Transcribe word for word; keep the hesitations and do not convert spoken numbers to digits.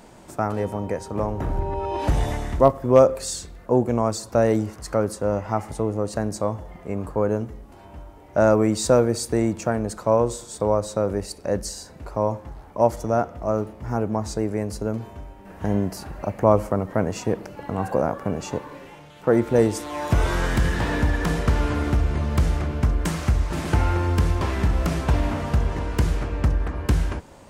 Family, everyone gets along. Rugby Works organised a day to go to Halfords Centre in Croydon. Uh, we serviced the trainers' cars, so I serviced Ed's car. After that, I handed my C V into them and applied for an apprenticeship, and I've got that apprenticeship. Pretty pleased.